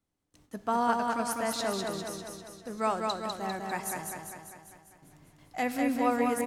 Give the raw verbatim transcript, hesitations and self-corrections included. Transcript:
The bar across their shoulders, the rod of their oppressor. Every warrior's